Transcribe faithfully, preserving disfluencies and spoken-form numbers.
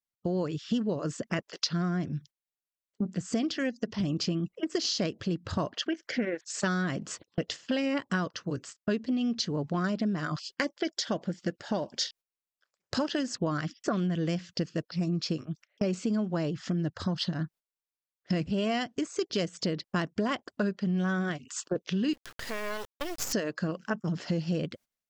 boy he was at the time. At the centre of the painting is a shapely pot with curved sides that flare outwards, opening to a wider mouth at the top of the pot. Potter's wife is on the left of the painting, facing away from the potter. Her hair is suggested by black open lines that loop, curl, and circle above her head.